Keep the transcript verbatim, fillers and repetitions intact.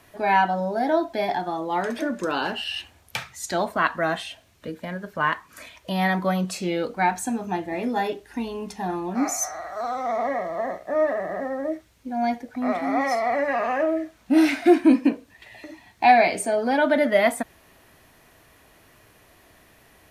Grab a little bit of a larger brush, still a flat brush, big fan of the flat, and I'm going to grab some of my very light cream tones. You don't like the cream tones? All right, so a little bit of this.